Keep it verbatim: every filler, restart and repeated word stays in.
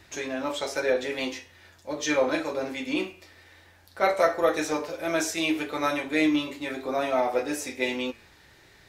czyli najnowsza seria dziewięć od zielonych, od Nvidia. Karta akurat jest od M S I w wykonaniu gaming, nie w wykonaniu, a w edycji gaming.